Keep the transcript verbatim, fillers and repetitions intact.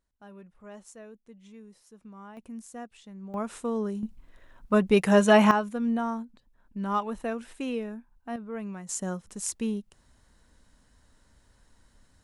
I would press out the juice of my conception more fully, but because I have them not, not without fear, I bring myself to speak.